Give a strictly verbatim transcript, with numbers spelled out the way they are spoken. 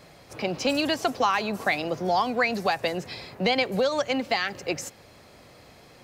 continue to supply Ukraine with long-range weapons, then it will, in fact, extend